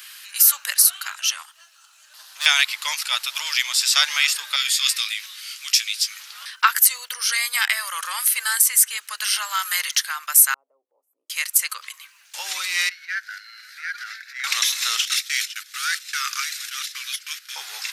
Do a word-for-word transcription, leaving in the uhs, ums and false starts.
I super su, kaže on. Nema neki konflikata, družimo se sa njima isto kao i s ostalim učenicima. Akciju udruženja Eurorom finansijski je podržala američka ambasada u Hercegovini. Ovo je jedan, jedna aktivnost što se tiče projekta, a između ostalog ovog